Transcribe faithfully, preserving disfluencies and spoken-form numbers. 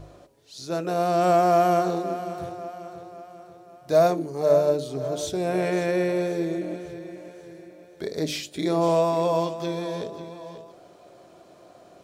زنند دم از حسین به اشتیاق